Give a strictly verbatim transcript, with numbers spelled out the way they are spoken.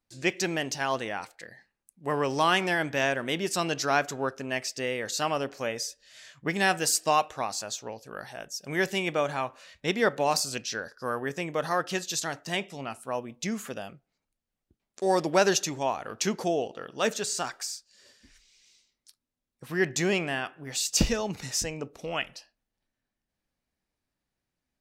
victim mentality after, where we're lying there in bed, or maybe it's on the drive to work the next day or some other place. We can have this thought process roll through our heads. And we were thinking about how maybe our boss is a jerk, or we were thinking about how our kids just aren't thankful enough for all we do for them, or the weather's too hot or too cold, or life just sucks. If we are doing that, we are still missing the point.